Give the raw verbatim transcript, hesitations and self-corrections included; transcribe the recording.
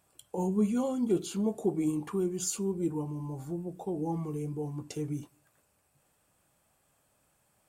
Obuyonjo kimu ku bintu ebisuubirwa mu muvubuka ow'omulembe Omutebi.